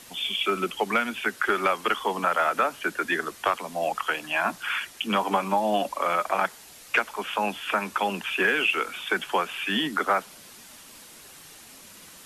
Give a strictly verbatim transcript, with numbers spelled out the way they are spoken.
Le problème, c'est que la Verkhovna Rada, c'est-à-dire le Parlement ukrainien, qui normalement euh, a quatre cent cinquante sièges, cette fois-ci, grâce